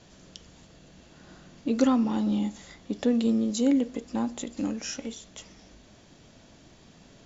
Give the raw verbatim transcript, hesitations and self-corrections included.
игромания итоги недели пятнадцать ноль шесть